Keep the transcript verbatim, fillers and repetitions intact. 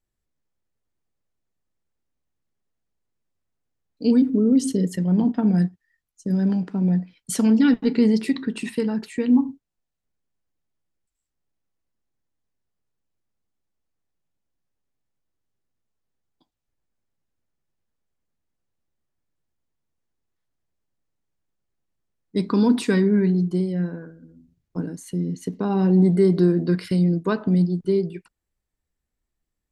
Oui, oui, oui, c'est, c'est vraiment pas mal. C'est vraiment pas mal. C'est en lien avec les études que tu fais là actuellement? Et comment tu as eu l'idée, euh, voilà, c'est, c'est pas l'idée de, de créer une boîte, mais l'idée du...